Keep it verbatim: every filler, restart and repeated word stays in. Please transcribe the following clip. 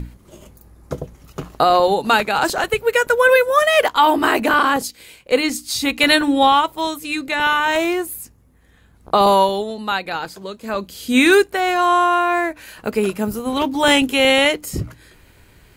Oh my gosh, I think we got the one we wanted. Oh my gosh, it is chicken and waffles, you guys. Oh my gosh, look how cute they are. Okay, he comes with a little blanket.